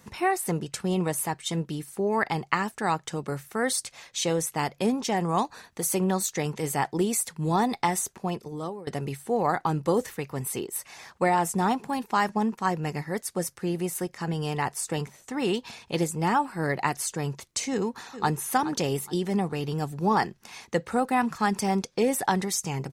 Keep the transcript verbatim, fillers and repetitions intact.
Comparison between reception before and after October first shows that in general, the signal strength is at least one S point lower than before on both frequencies, whereas nine point five one five megahertz was previously coming in at strength three, it is now heard at strength two, on some days even a rating of one. The program content is understandable